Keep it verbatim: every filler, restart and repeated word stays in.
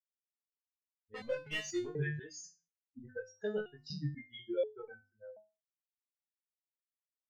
Mais malgré ses mauvais gestes, il reste très apprécié du public de la Fiorentina.